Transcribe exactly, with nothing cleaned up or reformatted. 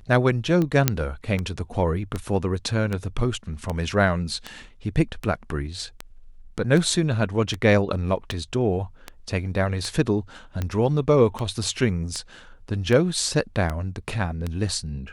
Now when Joe Gander came to the quarry before the return of the postman from his rounds, he picked blackberries. But no sooner had Roger Gale unlocked his door, taken down his fiddle, and drawn the bow across the strings, than Joe set down the can and listened.